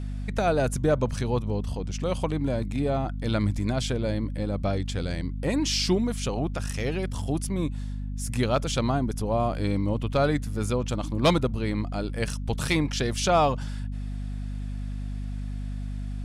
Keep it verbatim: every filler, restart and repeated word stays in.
איתה להצביע בבחירות בעוד חודש. לא יכולים להגיע אל המדינה שלהם, אל הבית שלהם. אין שום אפשרות אחרת חוץ מסגירת השמיים בצורה אה, מאוד טוטלית, וזה עוד שאנחנו לא מדברים על איך פותחים כשאפשר,